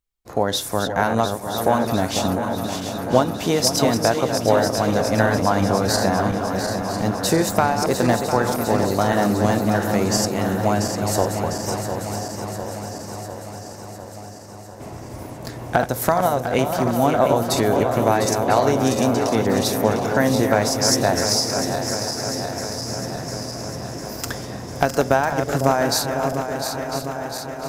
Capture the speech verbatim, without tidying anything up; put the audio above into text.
Ports for analog phone connection. One P S T N backup port when the internet line goes down, and two fast Ethernet ports for the LAN and W A N interface, and one console port. At the front of A P one thousand two, it provides L E D indicators for current device status. At the back, it provides